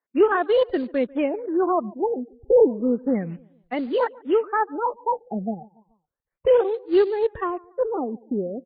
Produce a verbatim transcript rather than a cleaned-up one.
You have eaten with him, you have drunk tea with him, and yet you have not thought of that. Still, you may pass the night here,